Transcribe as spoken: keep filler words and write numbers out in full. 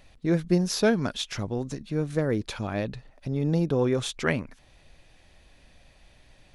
You have been so much troubled that you are very tired, and you need all your strength.